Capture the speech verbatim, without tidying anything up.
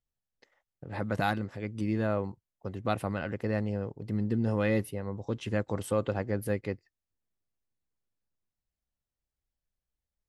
بحب اتعلم حاجات جديده ما كنتش بعرف اعملها قبل كده يعني، ودي من ضمن هواياتي يعني، ما باخدش فيها كورسات وحاجات زي كده.